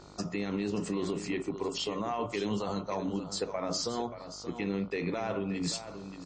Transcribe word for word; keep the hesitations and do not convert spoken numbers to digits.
tem a mesma filosofia que o profissional, queremos arrancar o muro de separação, porque não integrar, unir